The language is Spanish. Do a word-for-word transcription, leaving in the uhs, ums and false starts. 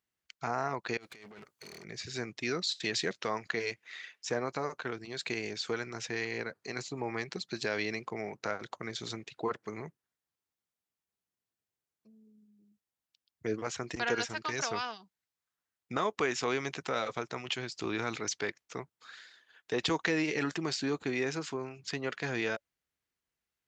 Ah, ok, ok. Bueno, en ese sentido sí es cierto, aunque se ha notado que los niños que suelen nacer en estos momentos, pues ya vienen como tal con esos anticuerpos, ¿no? Mm, Es bastante Pero no está interesante eso. comprobado. No, pues obviamente todavía faltan muchos estudios al respecto. De hecho, que di- el último estudio que vi de eso fue un señor que había